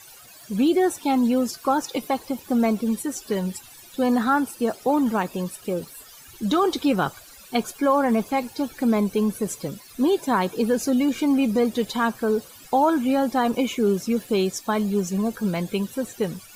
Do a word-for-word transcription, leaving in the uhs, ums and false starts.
Readers can use cost-effective commenting systems to enhance their own writing skills. Don't give up. Explore an effective commenting system. MeTight is a solution we built to tackle all real-time issues you face while using a commenting system.